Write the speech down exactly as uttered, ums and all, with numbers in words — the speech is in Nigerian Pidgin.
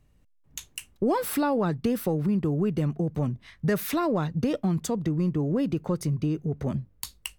One flower dey for window wey dem open. The flower dey on top the window wey the curtain dey open.